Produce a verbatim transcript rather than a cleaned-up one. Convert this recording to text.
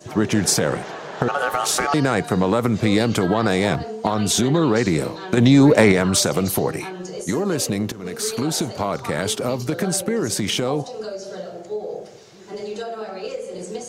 Richard Syrett. Friday night from eleven p.m. to one a.m. on Zoomer Radio, the new A M seven forty. You're listening to an exclusive podcast of The Conspiracy Show. And then you don't know where he is and is missing.